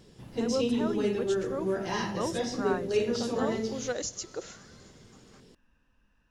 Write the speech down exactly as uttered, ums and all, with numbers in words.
continue the way that we're, we're at, especially with labor shortage.